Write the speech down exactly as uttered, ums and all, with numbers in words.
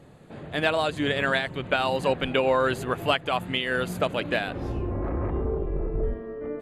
And that allows you to interact with bells, open doors, reflect off mirrors, stuff like that.